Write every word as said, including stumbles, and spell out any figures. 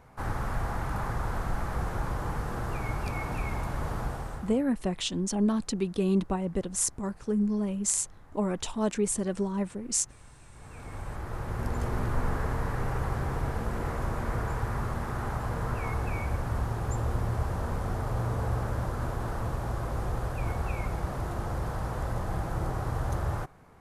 Their affections are not to be gained by a bit of sparkling lace or a tawdry set of liveries.